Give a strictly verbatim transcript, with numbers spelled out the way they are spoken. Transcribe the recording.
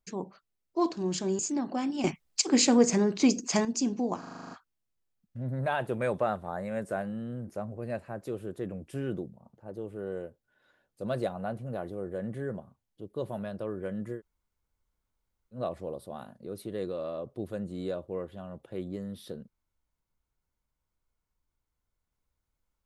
不同的声音、新的观念，这个社会才能最才能进步啊。嗯，那就没有办法，因为咱咱国家它就是这种制度嘛，它就是怎么讲，难听点儿就是人治嘛，就各方面都是人治，领导说了算，尤其这个不分级啊，或者像是配音审